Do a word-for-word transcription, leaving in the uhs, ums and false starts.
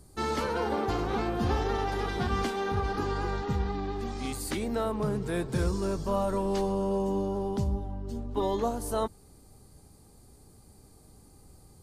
Sinamı dili baro bolasam